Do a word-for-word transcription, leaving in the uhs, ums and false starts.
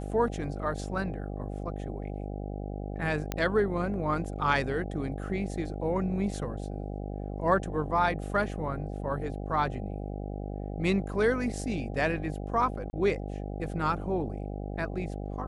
fortunes are slender or fluctuating, as everyone wants either to increase his own resources or to provide fresh ones for his progeny. Men clearly see that it is profit which, if not wholly, at least partly,